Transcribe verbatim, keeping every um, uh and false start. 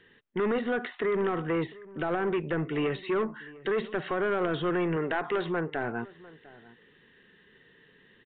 Només l'extrem nord-est de l'àmbit d'ampliació resta fora de la zona inundable esmentada.